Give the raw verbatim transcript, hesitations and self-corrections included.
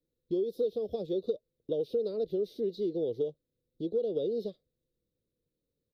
有一次上化学课，老师拿了瓶试剂跟我说：“你过来闻一下。”